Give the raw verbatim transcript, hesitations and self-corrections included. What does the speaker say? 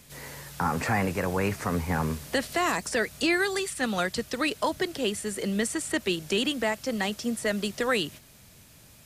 um, trying to get away from him. The facts are eerily similar to three open cases in Mississippi dating back to nineteen seventy-three.